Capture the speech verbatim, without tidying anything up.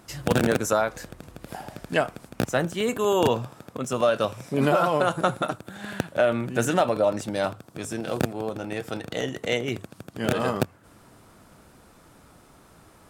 wurde mir gesagt. Ja. San Diego und so weiter. Genau. ähm, da sind wir aber gar nicht mehr. Wir sind irgendwo in der Nähe von L A. Ja.